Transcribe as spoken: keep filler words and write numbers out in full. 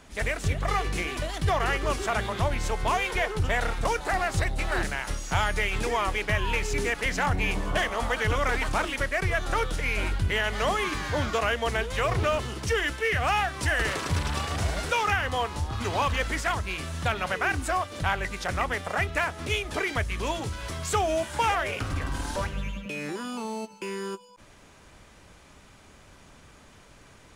Tenersi pronti! Doraemon sarà con noi su Boing per tutta la settimana! Ha dei nuovi bellissimi episodi e non vede l'ora di farli vedere a tutti! E a noi un Doraemon al giorno ci piace! Doraemon! Nuovi episodi! Dal nove marzo alle diciannove e trenta in Prima tivù su Boing!